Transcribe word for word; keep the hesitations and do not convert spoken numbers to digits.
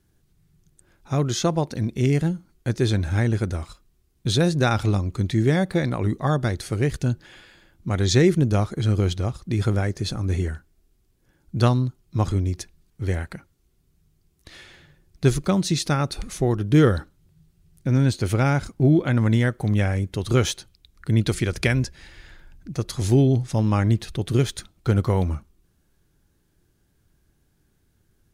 Houd de Sabbat in ere, het is een heilige dag. Zes dagen lang kunt u werken en al uw arbeid verrichten, maar de zevende dag is een rustdag die gewijd is aan de Heer. Dan mag u niet werken. De vakantie staat voor de deur. En dan is de vraag, hoe en wanneer kom jij tot rust? Ik weet niet of je dat kent, dat gevoel van maar niet tot rust kunnen komen.